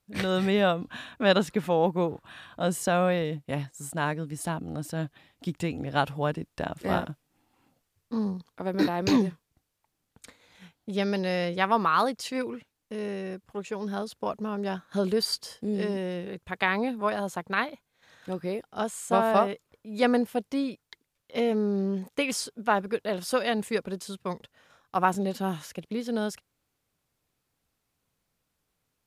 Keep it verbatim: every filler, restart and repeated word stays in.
noget mere om, hvad der skal foregå. Og så, øh, ja, så snakkede vi sammen, og så gik det egentlig ret hurtigt derfra. Ja. Mm. Og hvad med dig, Mette? Jamen, øh, jeg var meget i tvivl. Øh, produktionen havde spurgt mig, om jeg havde lyst mm. øh, et par gange, hvor jeg havde sagt nej. Okay. Og så, hvorfor? Øh, jamen, fordi øh, dels var jeg begyndt, eller så jeg en fyr på det tidspunkt, og var sådan lidt, så skal det blive sådan noget?